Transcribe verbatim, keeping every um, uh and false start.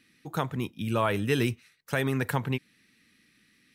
company Eli Lilly, claiming the company